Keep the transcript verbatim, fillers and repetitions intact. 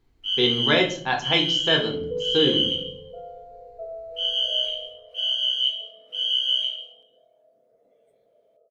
Been read at H seven, soon.